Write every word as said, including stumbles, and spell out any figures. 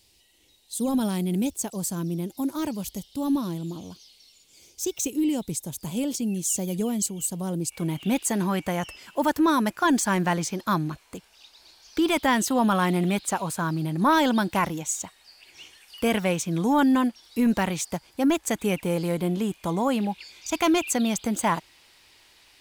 Suomalainen metsäosaaminen on arvostettua maailmalla. Siksi yliopistosta Helsingissä ja Joensuussa valmistuneet metsänhoitajat ovat maamme kansainvälisin ammatti. Pidetään suomalainen metsäosaaminen maailman kärjessä. Terveisin Luonnon, ympäristö- ja metsätieteilijöiden liitto Loimu sekä Metsämiesten säätiö.